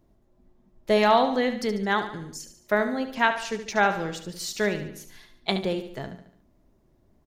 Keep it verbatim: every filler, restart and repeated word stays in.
They all lived in mountains, firmly captured travelers with strings, and ate them.